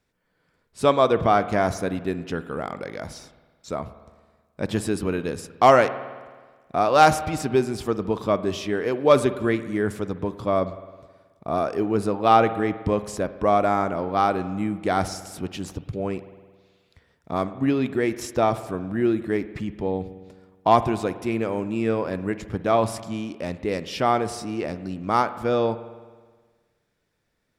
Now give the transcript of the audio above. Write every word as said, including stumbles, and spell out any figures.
some other podcast that he didn't jerk around, I guess. So that just is what it is. All right. Uh, last piece of business for the book club this year. It was a great year for the book club. Uh, it was a lot of great books that brought on a lot of new guests, which is the point. Um, really great stuff from really great people. Authors like Dana O'Neill and Rich Podolsky and Dan Shaughnessy and Lee Montville.